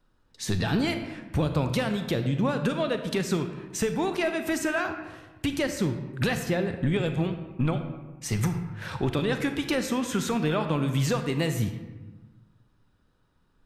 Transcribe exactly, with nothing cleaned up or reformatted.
Ce dernier, pointant Guernica du doigt, demande à Picasso « C'est vous qui avez fait cela ?» Picasso, glacial, lui répond « Non, c'est vous ». Autant dire que Picasso se sent dès lors dans le viseur des nazis.